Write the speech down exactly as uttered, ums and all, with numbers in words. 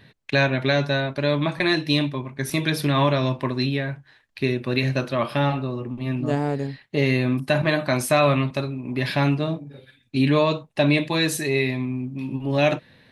Claro, la plata, pero más que nada el tiempo, porque siempre es una hora o dos por día que podrías estar trabajando, durmiendo. Claro. Eh, estás menos cansado de no estar viajando y luego también puedes eh, mudarte